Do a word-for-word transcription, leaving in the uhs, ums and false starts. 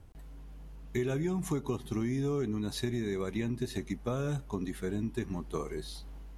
El avión fue construido en una serie de variantes equipadas con diferentes motores.